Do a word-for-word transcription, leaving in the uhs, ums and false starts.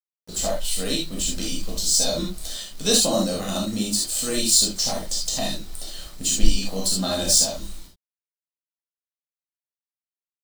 the subtract three, which would be equal to seven. But this one, on the other hand, means three subtract ten, which would be equal to minus seven.